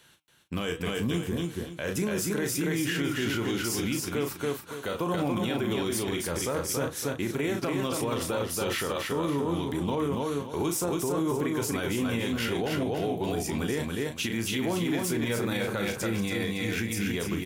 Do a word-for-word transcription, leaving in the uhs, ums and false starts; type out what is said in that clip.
Но эта Но книга, книга – один из красивейших и живых свитков, к которому мне довелось прикасаться и при этом наслаждаться широтою, глубиною, высотою прикосновения к живому Богу на земле через его нелицемерное хождение и житие